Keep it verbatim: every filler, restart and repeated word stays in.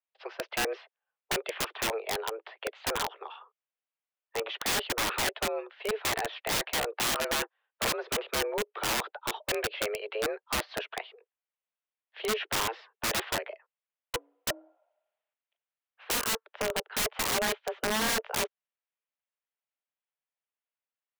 Systems und die Verfassung Ehrenamt gibt es dann auch noch. Ein Gespräch über Haltung, Vielfalt als Stärke und darüber, warum es manchmal Mut braucht, auch unbequeme Ideen auszusprechen. Viel Spaß bei der Folge. Vorab zum Kreuzhaber ist das Monats aus